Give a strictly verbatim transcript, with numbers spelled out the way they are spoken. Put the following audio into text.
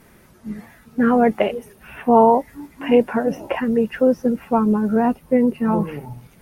Nowadays, four papers can be chosen from a wide range of